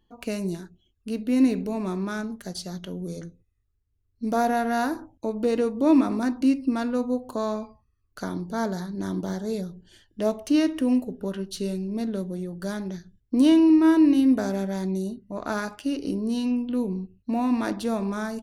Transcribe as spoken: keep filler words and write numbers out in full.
Kenya gibino i boma man ka cato wil. Mbarara obedo boma madit ma lubo kor Kampala namba aryo dok tye tung kupoto ceng me lobo Uganda. Nying man ni Mbarara ni oa ki i nying lum mo ma jo ma